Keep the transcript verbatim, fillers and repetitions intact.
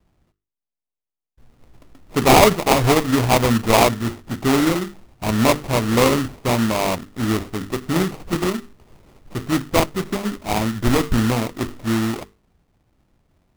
So guys, I hope you have enjoyed this tutorial and must have learned some uh, useful techniques today. So keep practicing and do let me know if you